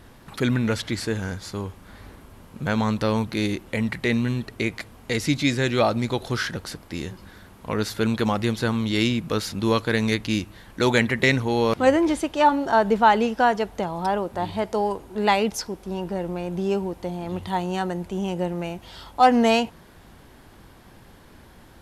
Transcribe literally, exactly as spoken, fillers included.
Film industry से हैं, सो मैं मानता हूँ कि एंटरटेनमेंट एक ऐसी चीज़ है जो आदमी को खुश रख सकती है, और इस फिल्म के माध्यम से हम यही बस दुआ करेंगे कि लोग एंटरटेन हो। वर्धन, जैसे कि हम दिवाली का जब त्यौहार होता है तो लाइट्स होती हैं घर में, दिए होते हैं, मिठाइयाँ बनती हैं घर में, और नए